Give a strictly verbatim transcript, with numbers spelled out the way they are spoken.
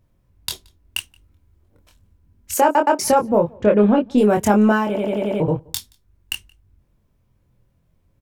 Saɓɓo to ɗum hokkiima tammare o